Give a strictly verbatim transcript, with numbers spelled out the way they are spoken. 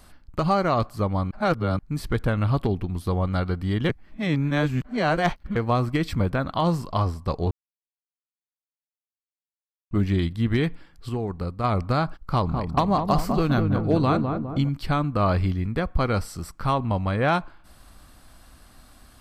Daha rahat zaman, her zaman nispeten rahat olduğumuz zamanlarda diyelim. Yani vazgeçmeden az az da o böceği gibi zorda darda kalmayın. Ama, ama asıl, asıl önemli, önemli olan, olan imkan dahilinde parasız kalmamaya